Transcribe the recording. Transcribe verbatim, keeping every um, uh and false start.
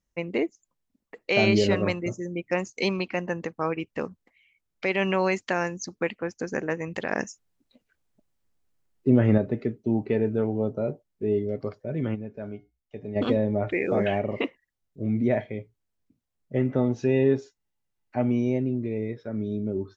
Méndez. Eh, También lo Shawn Mendes conozco. es mi, can- eh, mi cantante favorito, pero no estaban súper costosas las entradas. Imagínate que tú que eres de Bogotá te iba a costar, imagínate a mí que tenía que además Peor. pagar un viaje. Entonces, a mí en inglés, a mí me gusta.